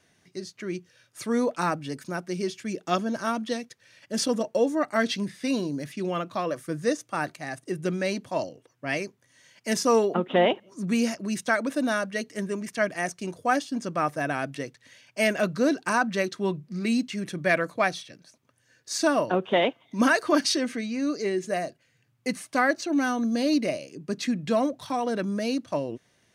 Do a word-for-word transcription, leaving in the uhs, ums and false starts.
history through objects, not the history of an object. And so the overarching theme, if you want to call it, for this podcast is the maypole, right? And so okay. we we start with an object, and then we start asking questions about that object. And a good object will lead you to better questions. So okay. my question for you is that it starts around May Day, but you don't call it a maypole.